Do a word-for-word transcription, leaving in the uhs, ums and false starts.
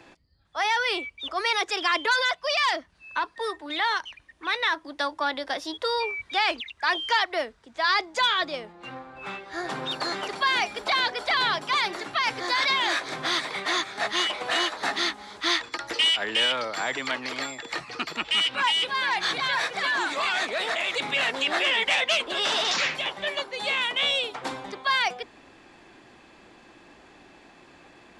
Oi, Awi. Kau main nak cari gaduh dengan aku, ya? Apa pula? Mana aku tahu kau ada kat situ? Geng, tangkap dia. Kita ajar dia. Cepat, kejar, kejar. Geng, cepat, kejar dia. Halo, ada mana? Cepat, cepat. Kejar, kejar. Eh, tipis, tipis. Kejar dulu tu, ya, ni. Cepat, kejar.